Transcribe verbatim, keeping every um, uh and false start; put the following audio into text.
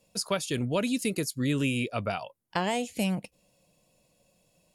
This question, what do you think it's really about? I think